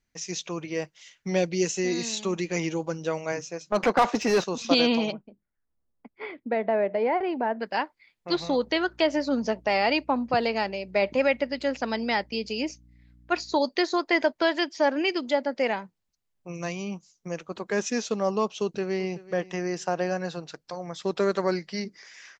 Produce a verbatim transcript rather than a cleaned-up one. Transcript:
ऐसी स्टोरी है, मैं भी ऐसे इस हम्म। स्टोरी का हीरो बन जाऊंगा, ऐसे ऐसे मतलब काफी चीजें सोचता रहता हूँ मैं। बेटा बेटा यार एक बात बता, तू हम्म। सोते वक्त कैसे सुन सकता है यार ये पंप वाले गाने? बैठे बैठे तो चल समझ में आती है चीज, पर सोते सोते तब तो ऐसे सर नहीं दुख जाता तेरा? नहीं, मेरे को तो कैसे सुना लो, अब सोते हुए बैठे हुए सारे गाने सुन सकता हूँ मैं, सोते हुए तो बल्कि